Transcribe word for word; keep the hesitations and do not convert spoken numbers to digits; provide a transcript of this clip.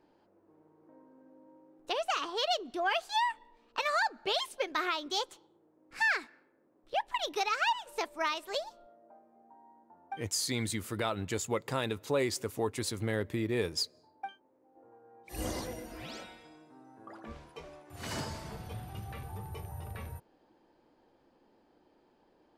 There's a hidden door here? And a whole basement behind it? Huh. You're pretty good at hiding stuff, Wriothesley. It seems you've forgotten just what kind of place the Fortress of Meropide is.